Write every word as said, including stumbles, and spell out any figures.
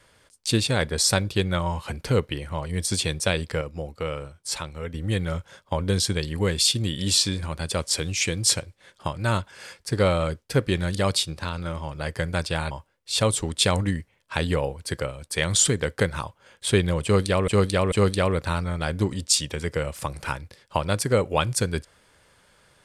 接下来的三天呢、哦、很特别、哦、因为之前在一个某个场合里面呢、哦、认识了一位心理医师、哦、他叫陈玄成、哦、那这个特别呢邀请他呢、哦、来跟大家、哦、消除焦虑，还有这个怎样睡得更好，所以呢我就邀了就邀了就邀了他呢来录一集的这个访谈。好，那这个完整的